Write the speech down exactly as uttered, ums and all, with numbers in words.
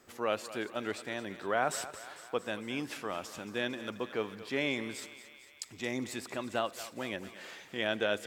for us to understand and grasp what that means for us. And then in the book of James, James just comes out swinging. And uh,